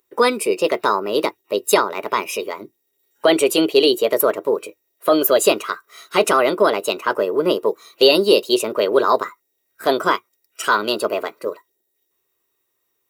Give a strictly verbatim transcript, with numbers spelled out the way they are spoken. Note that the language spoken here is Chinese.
官指这个倒霉的被叫来的办事员。官指精疲力竭地做着布置，封锁现场，还找人过来检查鬼屋内部，连夜提审鬼屋老板。很快，场面就被稳住了。